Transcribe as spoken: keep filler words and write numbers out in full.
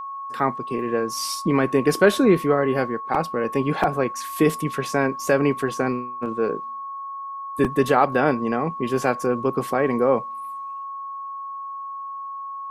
complicated as you might think, especially if you already have your passport. I think you have like fifty percent, seventy percent of the, the the job done, you know? You just have to book a flight and go.